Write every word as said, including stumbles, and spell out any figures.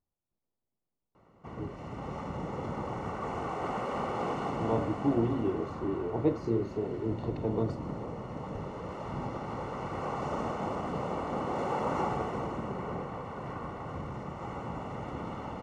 Bah, du coup, oui, euh, c'est... en fait, c'est c'est une très très bonne.